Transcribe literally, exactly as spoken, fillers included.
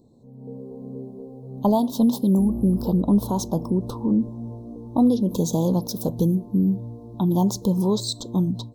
Allein fünf Minuten können unfassbar gut tun, um dich mit dir selber zu verbinden und ganz bewusst und